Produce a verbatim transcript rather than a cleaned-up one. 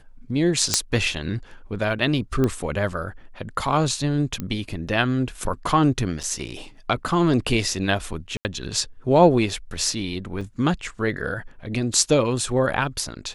Mere suspicion, without any proof whatever, had caused him to be condemned for contumacy, a common case enough with judges, who always proceed with much rigour against those who are absent.